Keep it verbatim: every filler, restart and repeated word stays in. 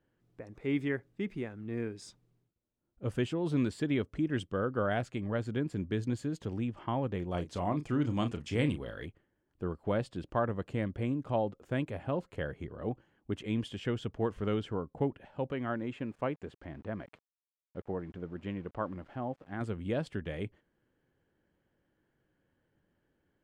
Ben Pavier, V P M News. Officials in the city of Petersburg are asking residents and businesses to leave holiday lights on through the month of January. The request is part of a campaign called Thank a Healthcare Hero, which aims to show support for those who are, quote, helping our nation fight this pandemic. According to the Virginia Department of Health, as of yesterday,